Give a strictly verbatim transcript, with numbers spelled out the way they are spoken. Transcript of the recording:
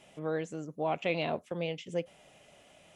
is watching out for me, and she's like,